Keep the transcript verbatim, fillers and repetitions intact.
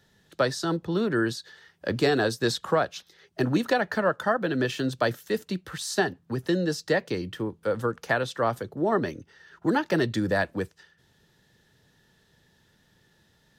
by some polluters, again, as this crutch. And we've got to cut our carbon emissions by fifty percent within this decade to avert catastrophic warming. We're not going to do that with